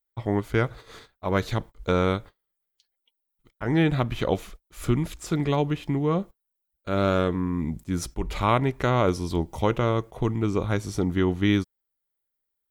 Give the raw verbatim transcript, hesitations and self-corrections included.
ungefähr. Aber ich habe, äh, Angeln habe ich auf fünfzehn, glaube ich, nur. Ähm, dieses Botanica, also so Kräuterkunde, so heißt es in WoW,